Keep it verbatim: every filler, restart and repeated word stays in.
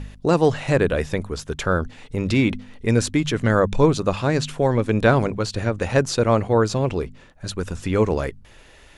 Level-headed, I think, was the term. Indeed, in the speech of Mariposa, the highest form of endowment was to have the head set on horizontally, as with a theodolite.